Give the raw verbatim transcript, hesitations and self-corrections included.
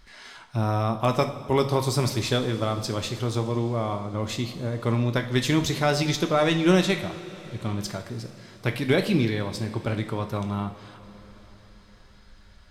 Ale ta, podle toho, co jsem slyšel i v rámci vašich rozhovorů a dalších ekonomů, tak většinou přichází, když to právě nikdo nečeká, ekonomická krize. Tak do jaký míry je vlastně jako predikovatelná?